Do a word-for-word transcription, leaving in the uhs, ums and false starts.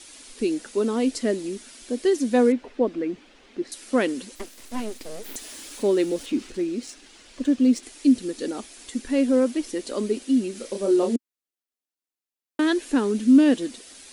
think when I tell you that this very Quadling, this friend, call him what you please, but at least intimate enough to pay her a visit on the eve of a long man found murdered